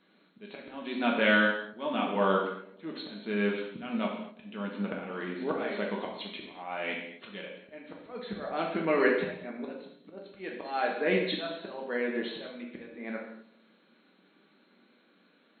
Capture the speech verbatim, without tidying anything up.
the technology's not there, will not work, too expensive, not enough endurance in the batteries, right. life cycle costs are too high, forget it. And for folks who are unfamiliar with Technam, let's let's be advised, they just celebrated their seventy-fifth anniversary.